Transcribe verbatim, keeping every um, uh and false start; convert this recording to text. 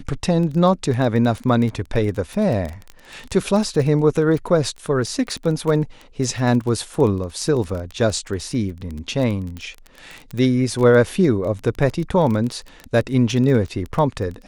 pretend not to have enough money to pay the fare, to fluster him with a request for a sixpence when his hand was full of silver just received in change. These were a few of the petty torments that ingenuity prompted